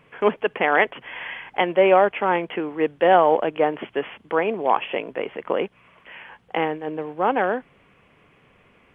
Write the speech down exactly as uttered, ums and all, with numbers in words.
with the parent, and they are trying to rebel against this brainwashing, basically. And then the runner